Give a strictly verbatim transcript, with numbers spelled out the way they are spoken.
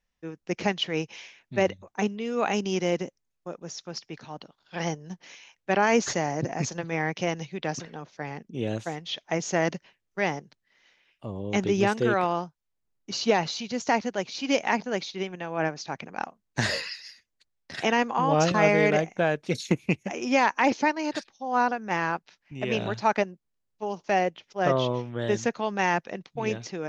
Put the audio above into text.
the country, but mm. I knew I needed what was supposed to be called Rennes. But I said, as an American who doesn't know Fran- yes. French, I said Rennes. Oh, and the young mistake. girl, yeah, she just acted like she did acted like she didn't even know what I was talking about. And I'm all Why tired. Are they like that? Yeah, I finally had to pull out a map. Yeah. I mean, we're talking full-fledged, fledged oh, physical map and point yeah. to